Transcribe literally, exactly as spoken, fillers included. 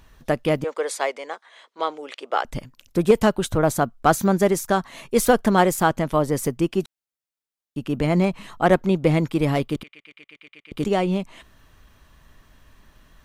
तक कैदियों को रसाई देना मामूल की बात है। तो ये था कुछ थोड़ा सा पस मंजर इसका। इस वक्त हमारे साथ हैं फौजिया सिद्दीकी की बहन है और अपनी बहन की रिहाई के लिए आई हैं।